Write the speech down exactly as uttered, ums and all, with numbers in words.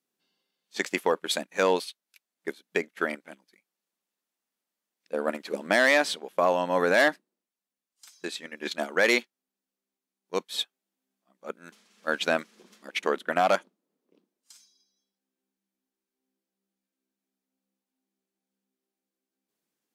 sixty-four percent hills. Gives a big terrain penalty. They're running to Almeria, so we'll follow them over there. This unit is now ready. Whoops. Wrong button. Merge them. March towards Granada.